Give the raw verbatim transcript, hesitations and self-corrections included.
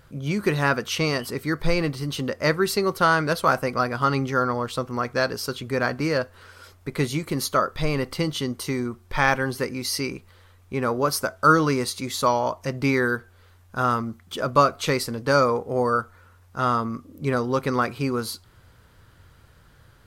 you could have a chance if you're paying attention to every single time. That's why I think like a hunting journal or something like that is such a good idea, because you can start paying attention to patterns that you see. You know, what's the earliest you saw a deer, um, a buck chasing a doe, or, um, you know, looking like he was